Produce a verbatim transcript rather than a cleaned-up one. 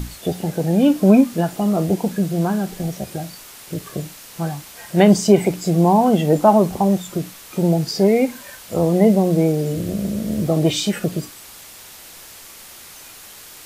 Question économique, oui, la femme a beaucoup plus de mal à trouver sa place, je trouve. Voilà. Même si effectivement, je vais pas reprendre ce que tout le monde sait, euh, on est dans des dans des chiffres qui